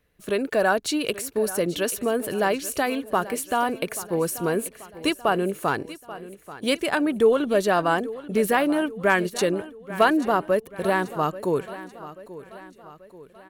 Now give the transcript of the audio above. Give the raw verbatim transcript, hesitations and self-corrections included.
فرن Karachi expo سینٹرس منٛز life style Pakistan ایکسپوَس منٛز تہِ پنُن فن، ییٚتہِ امہِ ڈول بجاوان ڈیزاینر برانڈ چٮ۪ن ون باپتھ ریمپ واک کوٚر۔